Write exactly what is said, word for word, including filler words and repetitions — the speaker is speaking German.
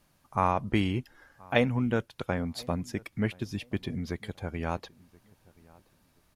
A B einhundertdreiundzwanzig möchte sich bitte im Sekretariat